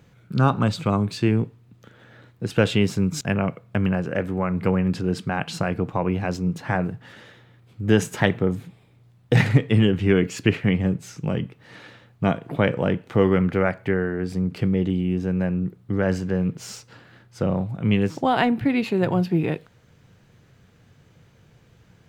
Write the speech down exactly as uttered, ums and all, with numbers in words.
Not my strong suit, especially since I know, I mean, as everyone going into this match cycle probably hasn't had this type of interview experience, like not quite like program directors and committees and then residents. So, I mean, it's... Well, I'm pretty sure that once we get...